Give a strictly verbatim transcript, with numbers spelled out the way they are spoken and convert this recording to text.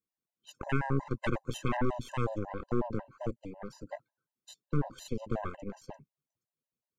質問を働く少年少女がどんどん増えていますが、ちっとも不思議ではありません。